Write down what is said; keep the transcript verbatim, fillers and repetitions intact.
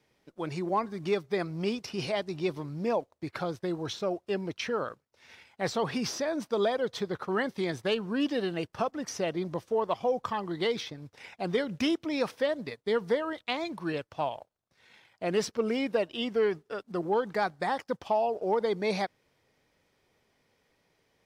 When he wanted to give them meat, he had to give them milk because they were so immature. And so he sends the letter to the Corinthians. They read it in a public setting before the whole congregation, and they're deeply offended. They're very angry at Paul. And it's believed that either the word got back to Paul or they may have